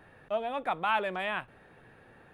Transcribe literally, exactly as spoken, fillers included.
เอองั้นก็กลับบ้านเลยไหมอ่ะ